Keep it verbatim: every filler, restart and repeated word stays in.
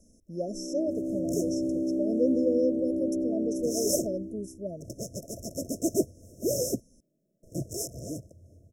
Yes, sir, the canvas. Expanding the old records canvas release called Goose Run.